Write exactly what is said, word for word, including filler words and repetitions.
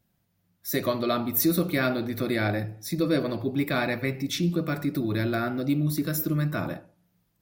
Secondo l'ambizioso piano editoriale si dovevano pubblicare venticinque partiture all'anno di musica strumentale.